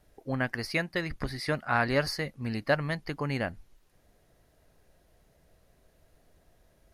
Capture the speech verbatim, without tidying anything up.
una creciente disposición a aliarse militarmente con Irán.